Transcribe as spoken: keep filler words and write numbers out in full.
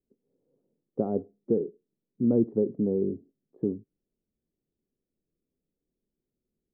that I, that motivates me to